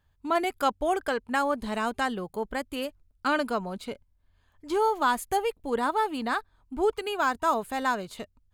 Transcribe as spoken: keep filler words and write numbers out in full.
મને કપોળ કલ્પનાઓ ધરાવતા લોકો પ્રત્યે અણગમો છે જેઓ વાસ્તવિક પુરાવા વિના ભૂતની વાર્તાઓ ફેલાવે છે.